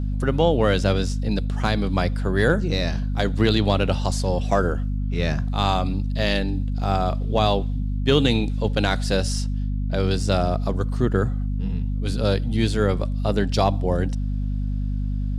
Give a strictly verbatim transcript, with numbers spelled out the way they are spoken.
for the most, whereas I was in the prime of my career, yeah, I really wanted to hustle harder. Yeah. Um, and uh, while building Open Access, I was uh, a recruiter, mm. was a user of other job boards.